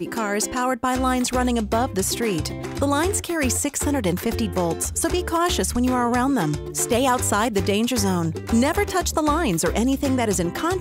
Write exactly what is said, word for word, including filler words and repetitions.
Cars powered by lines running above the street. The lines carry six hundred fifty volts, so be cautious when you are around them. Stay outside the danger zone. Never touch the lines or anything that is in contact